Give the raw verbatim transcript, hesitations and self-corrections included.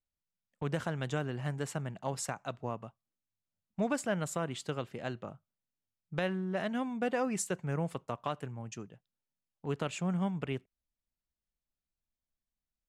ودخل مجال الهندسة من أوسع أبوابه، مو بس لأنه صار يشتغل في قلبه، بل لأنهم بدأوا يستثمرون في الطاقات الموجودة ويطرشونهم بريط.